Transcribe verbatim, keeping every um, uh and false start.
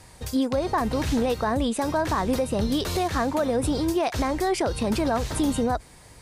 以违反毒品类管理相关法律的嫌疑，对韩国流行音乐男歌手权志龙进行了